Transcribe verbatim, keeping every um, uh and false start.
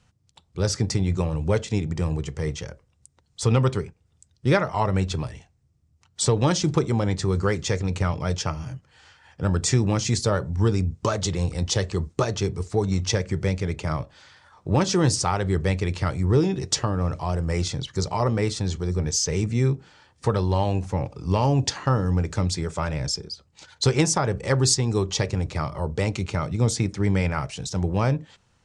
But let's continue going on what you need to be doing with your paycheck. So number three, you got to automate your money. So once you put your money into a great checking account like Chime, and number two, once you start really budgeting and check your budget before you check your banking account, once you're inside of your banking account, you really need to turn on automations, because automation is really going to save you for the long, for long term when it comes to your finances. So inside of every single checking account or bank account, you're going to see three main options. Number one,